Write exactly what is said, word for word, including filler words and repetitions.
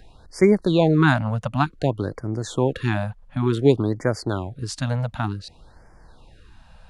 See if the young man with the black doublet and the short hair, who was with me just now, is still in the palace.